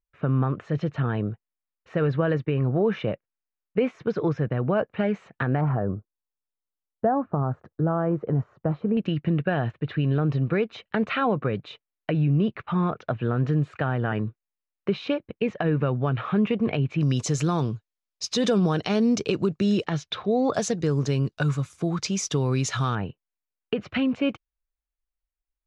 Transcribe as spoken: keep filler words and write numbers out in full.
for months at a time. So as well as being a warship, this was also their workplace and their home. Belfast lies in a specially deepened berth between London Bridge and Tower Bridge, a unique part of London's skyline. The ship is over one hundred eighty metres long. Stood on one end, it would be as tall as a building over forty stories high. It's painted